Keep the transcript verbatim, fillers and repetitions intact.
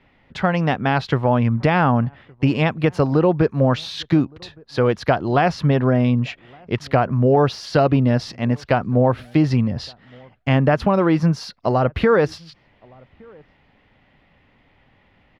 turning that master volume down, the amp gets a little bit more scooped. So it's got less mid-range, it's got more subbiness, and it's got more fizziness. And that's one of the reasons a lot of purists